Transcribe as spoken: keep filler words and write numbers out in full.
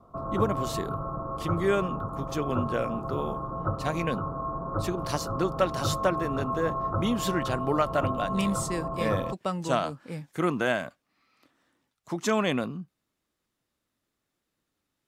이번에 보세요. 김규현 국정원장도 자기는 지금 다섯 넉 달 다섯 달 됐는데 밈스를 잘 몰랐다는 거 아니에요? 밈스, 예, 예. 국방부. 자, 예. 그런데 국정원에는